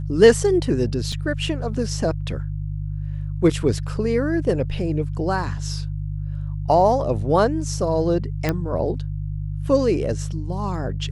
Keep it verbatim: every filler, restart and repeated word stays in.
Listen to the description of the scepter, which was clearer than a pane of glass, all of one solid emerald, fully as large